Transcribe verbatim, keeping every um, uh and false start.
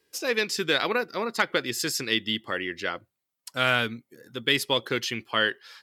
Let's dive into the, I want to, I want to talk about the assistant A D part of your job. Um, the baseball coaching part.